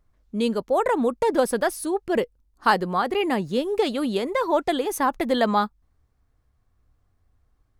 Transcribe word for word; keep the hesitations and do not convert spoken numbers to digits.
நீங்க போடுற முட்டை தோசை தான் சூப்பரு. அது மாதிரி நான் எங்கேயும் எந்த ஹோட்டல்லயும் சாப்பிட்டது இல்லம்மா.